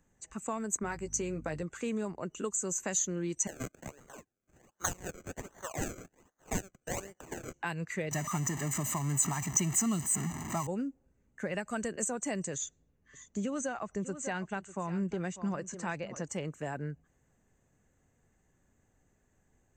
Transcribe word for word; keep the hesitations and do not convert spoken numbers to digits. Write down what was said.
Performance Marketing bei dem Premium- und Luxus-Fashion-Retail an Creator-Content im Performance-Marketing zu nutzen. Warum? Creator-Content ist authentisch. Die User auf den sozialen Plattformen, die möchten heutzutage entertained werden.